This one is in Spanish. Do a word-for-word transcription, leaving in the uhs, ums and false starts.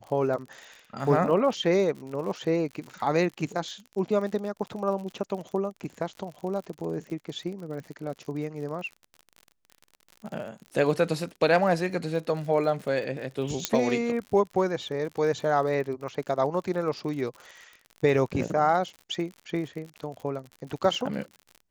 Holland. Pues Ajá. no lo sé, no lo sé. Qui- A ver, quizás últimamente me he acostumbrado mucho a Tom Holland. Quizás Tom Holland te puedo decir que sí, me parece que lo ha hecho bien y demás. Eh, ¿Te gusta? Entonces, podríamos decir que entonces Tom Holland fue, es, es tu favorito. Sí, pu- puede ser, puede ser. A ver, no sé, cada uno tiene lo suyo. Pero Eh, quizás, sí, sí, sí, Tom Holland. ¿En tu A caso? mí,